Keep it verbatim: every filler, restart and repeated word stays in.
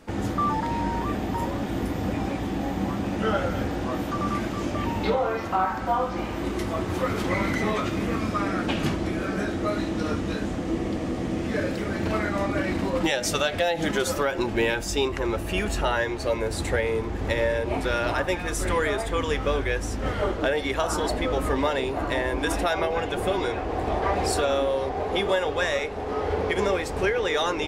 Doors are closing. Yeah, so that guy who just threatened me, I've seen him a few times on this train, and uh, I think his story is totally bogus. I think he hustles people for money, and this time I wanted to film him. So he went away, even though he's clearly on the